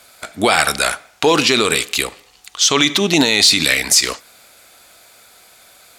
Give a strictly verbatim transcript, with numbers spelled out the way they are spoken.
Guarda, porge l'orecchio. Solitudine e silenzio.